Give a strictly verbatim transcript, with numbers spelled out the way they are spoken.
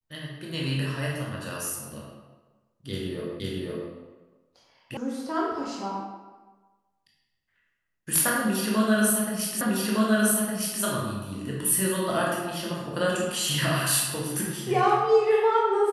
Evet, bir nevi bir hayat amacı aslında geliyor geliyor. Rüstem Paşa. Rüstem'le Mihrimah'ın arası zaten hiçbir zaman Mihrimah'ın arası zaten hiçbir zaman iyi değildi. Bu sezonda artık Mihrimah o kadar çok kişiye aşık oldu ki. Ya Mihrimah